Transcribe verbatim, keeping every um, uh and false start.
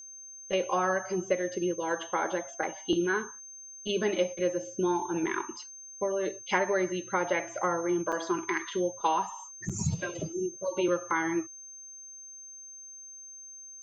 They are considered to be large projects by FEMA, even if it is a small amount. Category Z projects are reimbursed on actual costs, so we will be requiring